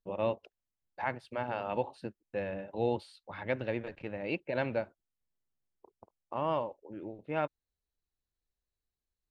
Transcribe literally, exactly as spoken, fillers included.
حوارات، حاجة اسمها رخصة آه، غوص وحاجات غريبة كده، ايه الكلام ده؟ اه و- وفيها